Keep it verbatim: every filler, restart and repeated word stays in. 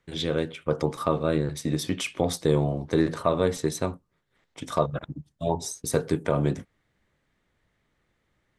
gérer, tu vois, ton travail, ainsi de suite. Je pense que t'es en télétravail, c'est ça? Tu travailles à distance, ça te permet de...